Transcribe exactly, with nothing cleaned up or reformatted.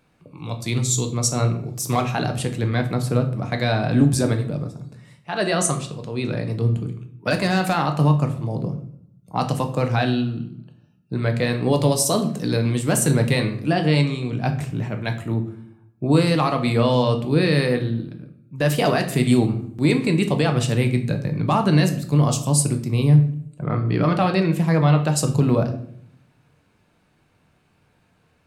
موطين الصوت مثلا وتسمعوا الحلقه بشكل ما في نفس الوقت، تبقى حاجه لوب زمني بقى مثلا. الحلقه دي اصلا مش تبقى طويله يعني دونت وري. ولكن انا فعلا قعدت افكر في الموضوع، قعدت افكر هل المكان، وتوصلت مش بس المكان، الاغاني والاكل اللي احنا بناكله والعربيات وال... ده في اوقات في اليوم، ويمكن دي طبيعه بشريه جدا، لان بعض الناس بتكونوا اشخاص روتينيه تمام، بيبقى متعودين ان في حاجه معينه بتحصل كل وقت.